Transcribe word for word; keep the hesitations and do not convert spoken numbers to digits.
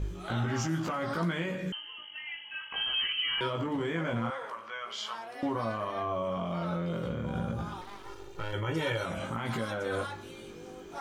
Un risulta anche a me. La dovevano, pure in maniera anche